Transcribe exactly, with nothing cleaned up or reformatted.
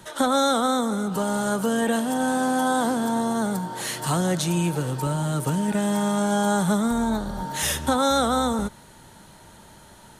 हाँ बावरा हाँ जीव बावरा हाँ हाँ